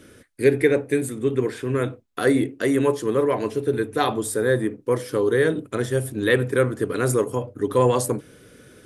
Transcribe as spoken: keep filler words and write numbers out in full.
غير كده بتنزل ضد برشلونه اي اي ماتش من الاربع ماتشات اللي اتلعبوا السنه دي، برشا وريال، انا شايف ان لعيبه ريال بتبقى نازله رقابه رقابه اصلا.